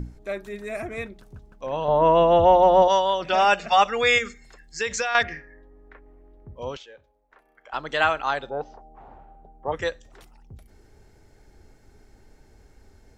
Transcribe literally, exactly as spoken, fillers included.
I'm in. Oh, dodge, bob and weave, zigzag. Oh shit. I'm gonna get out and eye to this. Broke it.